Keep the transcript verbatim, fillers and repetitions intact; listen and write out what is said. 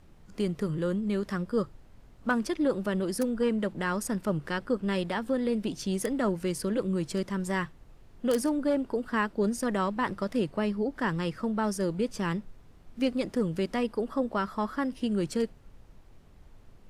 tiền thưởng lớn nếu thắng cược. Bằng chất lượng và nội dung game độc đáo, sản phẩm cá cược này đã vươn lên vị trí dẫn đầu về số lượng người chơi tham gia. Nội dung game cũng khá cuốn, do đó bạn có thể quay hũ cả ngày không bao giờ biết chán. Việc nhận thưởng về tay cũng không quá khó khăn khi người chơi